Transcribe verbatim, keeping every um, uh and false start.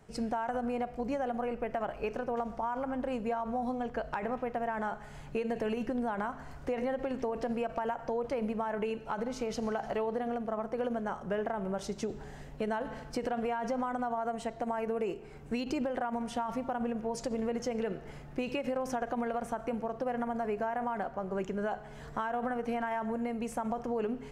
താരതമ്യേന പുതിയ തലമുറയിൽപ്പെട്ടവർ എത്രത്തോളം പാർലമെന്ററി വ്യാമോഹങ്ങൾക്ക് അടിമപ്പെട്ടവരാണ് എന്ന് തെളിയിക്കുന്നതാണ് തെരഞ്ഞെടുപ്പിൽ തോറ്റമ്പിയ പല തോറ്റ എംപിമാരുടെയും അതിനുശേഷമുള്ള രോദനങ്ങളും പ്രവർത്തികളുമെന്ന് ബൽറാം വിമർശിച്ചു. എന്നാൽ ചിത്രം വ്യാജമാണെന്ന വാദം ശക്തമായതോടെ വി ടി ബൽറാമും ഷാഫി പറമ്പിലും പോസ്റ്റ് പിൻവലിച്ചെങ്കിലും പി കെ ഫിറോസ് അടക്കമുള്ളവർ സത്യം പുറത്തുവരണമെന്ന വികാരമാണ് പങ്കുവയ്ക്കുന്നത്. ആരോപണ വിധേയനായ മുൻ എം പി സമ്പത്ത് പോലും